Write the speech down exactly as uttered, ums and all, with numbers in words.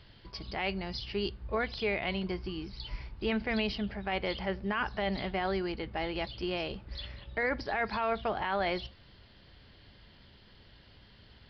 to diagnose, treat, or cure any disease. The information provided has not been evaluated by the F D A. Herbs are powerful allies